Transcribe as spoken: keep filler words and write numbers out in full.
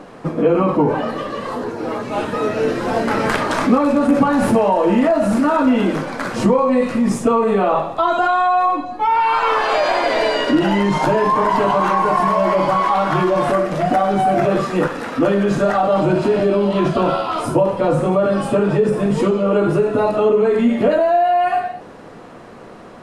Roku. No i drodzy Państwo, jest z nami człowiek historia Adam i szef Komitetu Organizacyjnego pan Andrzej Łącowicz. Witamy serdecznie. No i myślę, Adam, że Ciebie również to spotka z numerem czterdziestym siódmym reprezentant Norwegii Kere.